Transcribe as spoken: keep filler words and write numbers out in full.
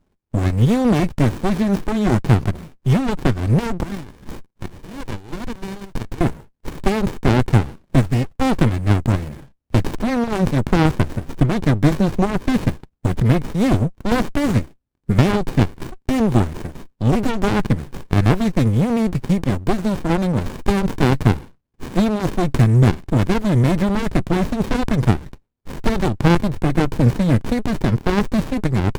When you make decisions for your company, you look for the no-brainer. StampStore is the ultimate no-brainer. It streamlines your processes to make your business more efficient, which makes you less busy. Mail shipments, invoices, legal documents, and everything you need to keep your business running with StampStore. Seamlessly connect with every major marketplace and shopping cart. Schedule package pickups and see your cheapest and fastest shipping options